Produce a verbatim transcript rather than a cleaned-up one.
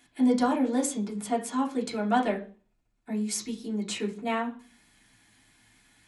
And the daughter listened and said softly to her mother, "Are you speaking the truth now?"